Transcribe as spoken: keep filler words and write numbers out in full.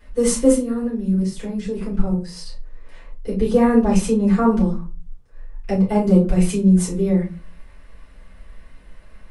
This physiognomy was strangely composed. It began by seeming humble, and ended by seeming severe.